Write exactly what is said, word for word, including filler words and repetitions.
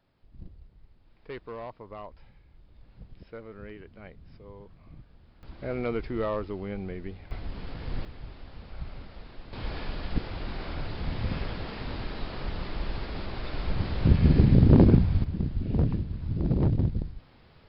taper off about seven or eight at night. So, and another two hours of wind maybe.